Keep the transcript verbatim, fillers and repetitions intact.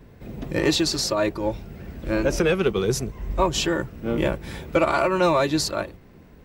It's just a cycle. And that's inevitable, isn't it? Oh, sure. Yeah. yeah. But I, I don't know. I just... I,